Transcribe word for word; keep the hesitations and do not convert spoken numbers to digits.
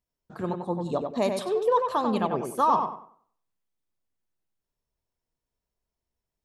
그러면 거기 옆에 청기화타운이라고 있어.